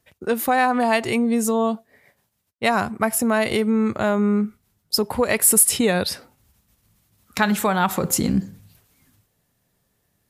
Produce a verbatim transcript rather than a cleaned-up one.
Vorher haben wir halt irgendwie so, ja, maximal eben ähm, so koexistiert. Kann ich voll nachvollziehen.